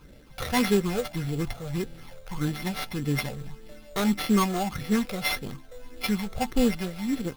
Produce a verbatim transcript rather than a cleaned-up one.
Très heureuse de vous retrouver pour un geste de zèle. Un petit moment rien qu'à soi. Je vous propose de vivre